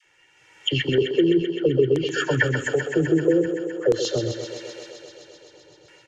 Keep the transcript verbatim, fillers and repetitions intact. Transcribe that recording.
Ich möchte mich zum Bericht von Herrn Vogel-Gobert äußern.